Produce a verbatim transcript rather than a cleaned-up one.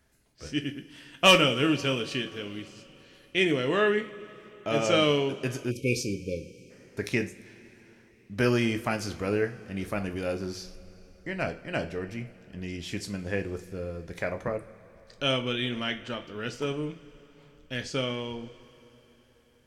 Oh no, there was hella shit that we. Anyway, where are we? Uh, and so it's it's basically the the kids. Billy finds his brother, and he finally realizes you're not you're not Georgie, and he shoots him in the head with the the cattle prod. Uh, but you know, Mike dropped the rest of them, and so